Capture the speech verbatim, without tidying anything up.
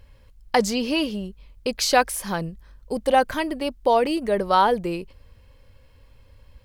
ਅਜਿਹੇ ਹੀ ਇੱਕ ਸ਼ਖ਼ਸ ਹਨ ਉੱਤਰਾਖੰਡ ਦੇ ਪੌੜੀ ਗੜਵਾਲ ਦੇ